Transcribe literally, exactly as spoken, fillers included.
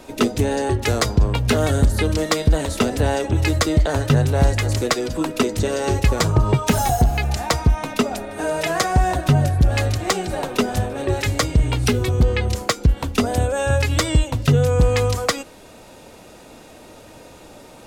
you can get down. Uh, so many nights when I we get to analyze, that's gonna put the check out.